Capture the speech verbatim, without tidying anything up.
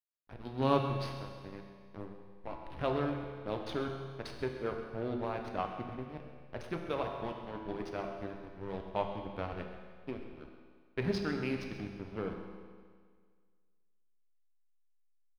I love this stuff, man. You know, while Keller, Meltzer have spent their whole lives documenting it, I still feel like one more voice out here in the world talking about it. You know, the history needs to be preserved.